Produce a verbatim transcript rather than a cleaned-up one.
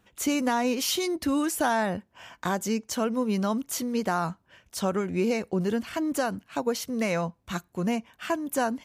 제 나이 쉰두 살. 아직 젊음이 넘칩니다. 저를 위해 오늘은 한 잔 하고 싶네요. 박군의 한 잔